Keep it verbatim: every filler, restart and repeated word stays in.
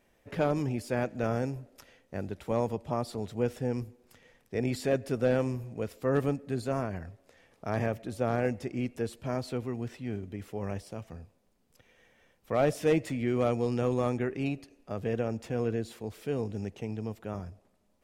Come, he sat down, and the twelve apostles with him. Then he said to them, with fervent desire, I have desired to eat this Passover with you before I suffer. For I say to you, I will no longer eat of it until it is fulfilled in the kingdom of God.